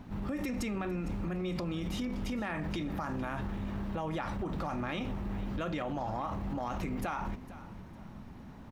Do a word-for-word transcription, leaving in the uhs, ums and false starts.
เฮ้ยจริงๆมันมันมีตรงนี้ที่ที่แมงกินฟันนะเราอยากอุดก่อนไหมแล้วเดี๋ยวหมอหมอถึงจะ